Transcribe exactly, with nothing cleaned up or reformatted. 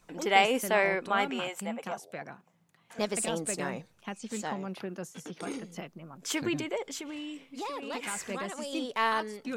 today, so my beers never get never seen snow. Herzlich willkommen und schön, dass Sie sich heute Zeit nehmen. Should we do that? Should we? Yeah, should we let's. Why don't we? Um,